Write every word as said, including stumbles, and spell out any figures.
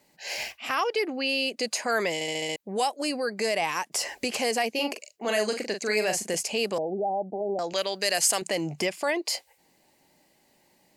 How did we determine what we were good at? Because I think when I look at the three of us at this table, we all bring a little bit of something different.